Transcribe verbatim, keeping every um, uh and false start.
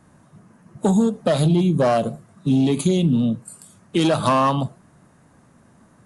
ਉਹ ਪਹਿਲੀ ਵਾਰ ਲਿਖੇ ਨੂੰ ਇਲਹਾਮ